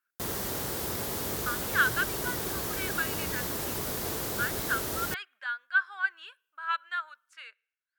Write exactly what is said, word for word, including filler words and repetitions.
আমি আগামীকাল শহরের বাইরে যাচ্ছি আর সাম্প্রদায়িক দাঙ্গা হওয়া নিয়ে ভাবনা হচ্ছে।